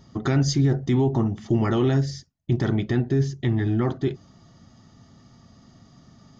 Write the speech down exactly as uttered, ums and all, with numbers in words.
El volcán sigue activo con fumarolas intermitentes en el norte.